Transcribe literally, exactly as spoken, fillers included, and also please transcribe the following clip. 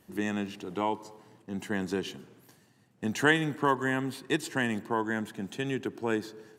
disadvantaged adults in transition. In training programs, its training programs continue to place